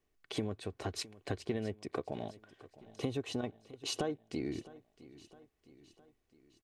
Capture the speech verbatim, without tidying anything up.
気持ちを断ち、断ち切れないっていうか、この転職しない、したいっていう